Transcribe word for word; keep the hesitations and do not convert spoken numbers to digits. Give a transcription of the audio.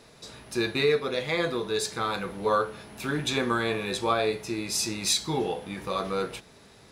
to be able to handle this kind of work through Jim Moran and his Y A T C school, Youth Automotive